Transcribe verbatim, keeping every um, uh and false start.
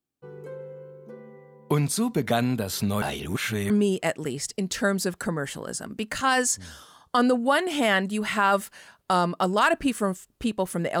Und so begann das neue me at least in terms of commercialism, because on the one hand you have um, a lot of people from, people from the